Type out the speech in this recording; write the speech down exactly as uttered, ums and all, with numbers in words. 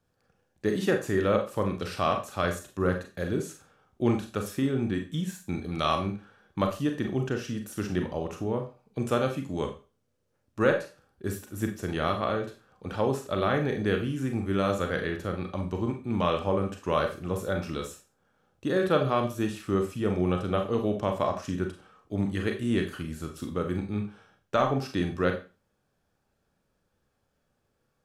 Der Ich-Erzähler von The Shards heißt Brad Ellis und das fehlende Easton im Namen markiert den Unterschied zwischen dem Autor und seiner Figur. Brad ist siebzehn Jahre alt und haust alleine in der riesigen Villa seiner Eltern am berühmten Mulholland Drive in Los Angeles. Die Eltern haben sich für vier Monate nach Europa verabschiedet, um ihre Ehekrise zu überwinden. Darum stehen Brad